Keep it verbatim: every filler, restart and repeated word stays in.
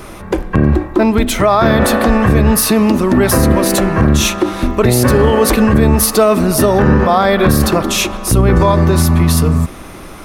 And we tried to convince him the risk was too much, but he still was convinced of his own Midas touch. So he bought this piece of